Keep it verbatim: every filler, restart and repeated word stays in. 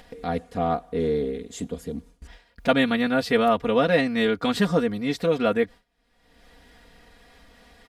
a esta eh, situación. También mañana se va a aprobar en el Consejo de Ministros la de